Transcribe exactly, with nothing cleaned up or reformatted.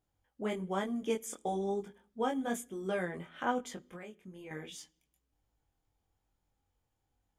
When one gets old, one must learn how to break mirrors.